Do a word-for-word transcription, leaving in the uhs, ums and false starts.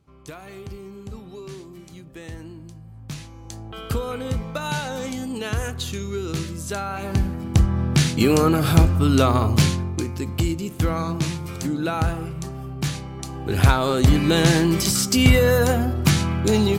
Died in the world you've been, cornered by your natural desire. You wanna hop along with the giddy throng through life, but how will you learn to steer when you